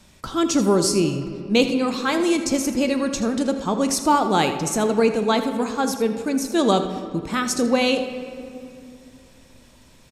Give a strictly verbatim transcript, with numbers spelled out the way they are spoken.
Controversy, making her highly anticipated return to the public spotlight to celebrate the life of her husband, Prince Philip, who passed away